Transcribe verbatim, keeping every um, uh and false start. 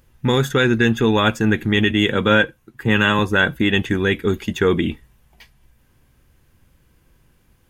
Most residential lots in the community abut canals that feed into Lake Okeechobee.